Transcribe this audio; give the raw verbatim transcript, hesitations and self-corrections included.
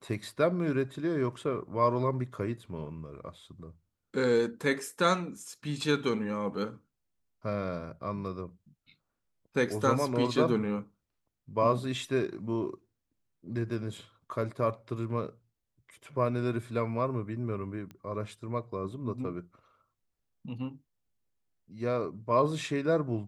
Teksten mi üretiliyor yoksa var olan bir kayıt mı onlar aslında? Ee, text'ten speech'e dönüyor abi. He, anladım. O Text'ten zaman speech'e oradan dönüyor. Hı. bazı işte bu ne denir? Kalite arttırma kütüphaneleri falan var mı bilmiyorum. Bir araştırmak lazım Hı da hı. tabii. Hı hı. Ya bazı şeyler buldum.